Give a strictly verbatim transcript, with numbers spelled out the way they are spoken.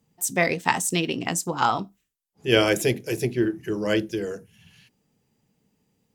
It's very fascinating as well. Yeah, I think I think you're you're right there.